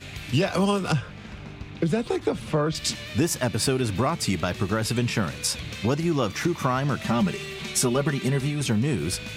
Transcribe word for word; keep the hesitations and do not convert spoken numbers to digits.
Yeah, well, uh, is that like the first? This episode is brought to you by Progressive Insurance. Whether you love true crime or comedy, celebrity interviews or news,